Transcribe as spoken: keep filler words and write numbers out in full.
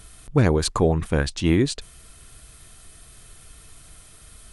Where was corn first used?